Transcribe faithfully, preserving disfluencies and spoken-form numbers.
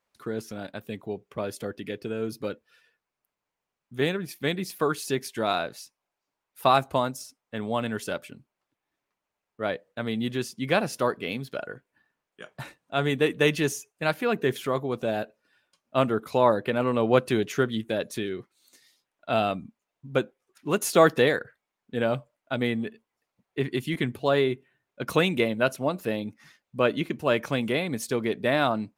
Chris, and I, I think we'll probably start to get to those. But Vandy's, Vandy's first six drives, five punts and one interception. Right. I mean, you just you got to start games better. Yeah. I mean, they they just and I feel like they've struggled with that under Clark, and I don't know what to attribute that to. Um, but let's start there. You know, I mean, if if you can play a clean game, that's one thing, but you can play a clean game and still get down.